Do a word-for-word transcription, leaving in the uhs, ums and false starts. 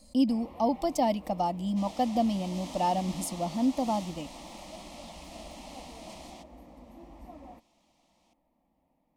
ಇದು ಔಪಚಾರಿಕವಾಗಿ ಮೊಕದ್ದಮೆಯನ್ನು ಪ್ರಾರಂಭಿಸುವ ಹಂತವಾಗಿದೆ.